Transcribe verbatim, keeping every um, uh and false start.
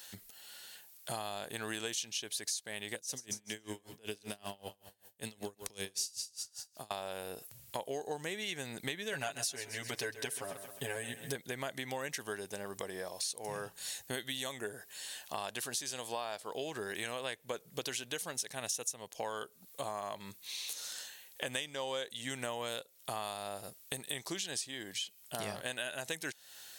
uh, you know, relationships expand. You got somebody new that is now in the workplace, uh, or or maybe even maybe they're not necessarily new, but they're different. You know, you, they, they might be more introverted than everybody else, or they might be younger, uh, different season of life, or older. You know, like but but there's a difference that kind of sets them apart, um, and they know it. You know it. Uh, and inclusion is huge, uh, yeah. and, and I think there's